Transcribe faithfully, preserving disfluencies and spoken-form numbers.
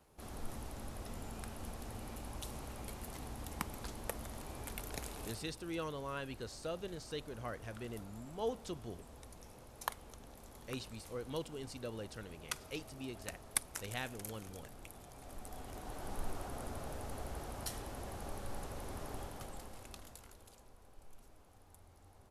There's history on the line because Southern and Sacred Heart have been in multiple H B C or multiple N C double A tournament games, eight to be exact. They haven't won one.